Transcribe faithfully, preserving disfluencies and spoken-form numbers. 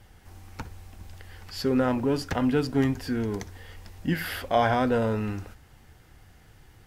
So now I'm just I'm just going to, if I had an